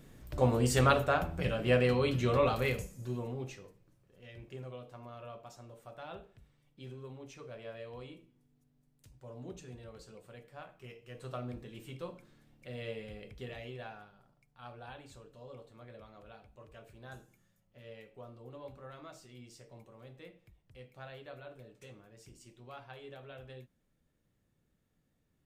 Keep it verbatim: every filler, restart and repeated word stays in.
como dice Marta, pero a día de hoy yo no la veo, dudo mucho. Entiendo que lo estamos ahora pasando fatal y dudo mucho que a día de hoy, por mucho dinero que se le ofrezca, que, que es totalmente lícito, eh, quiera ir a, a hablar y sobre todo de los temas que le van a hablar. Porque al final, eh, cuando uno va a un programa y se compromete, es para ir a hablar del tema. Es decir, si tú vas a ir a hablar del